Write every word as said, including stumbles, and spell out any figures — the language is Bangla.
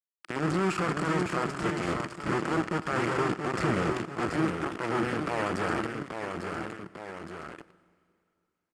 কেন্দ্রীয় সরকারের কাছ থেকে প্রকল্প টাইগারের অধীনে অতিরিক্ত তহবিল পাওয়া যায় পাওয়া যায় পাওয়া যায়